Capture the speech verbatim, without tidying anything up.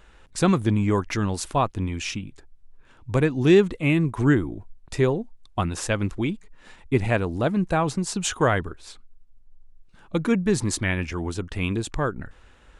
Some of the New York journals fought the news sheet. But it lived and grew till, on the seventh week, it had eleven thousand subscribers. A good business manager was obtained as partner.